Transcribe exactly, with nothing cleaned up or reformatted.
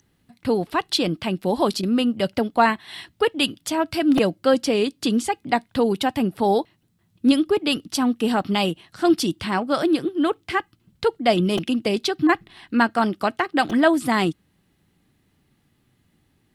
thù phát triển thành phố Hồ Chí Minh được thông qua, quyết định trao thêm nhiều cơ chế chính sách đặc thù cho thành phố. Những quyết định trong kỳ họp này không chỉ tháo gỡ những nút thắt, thúc đẩy nền kinh tế trước mắt mà còn có tác động lâu dài